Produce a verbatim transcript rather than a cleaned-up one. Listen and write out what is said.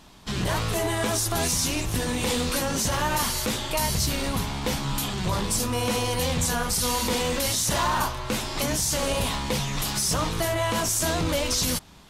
Nothing else but see through you, cause I got you one too many times. So baby, stop and say something else that makes you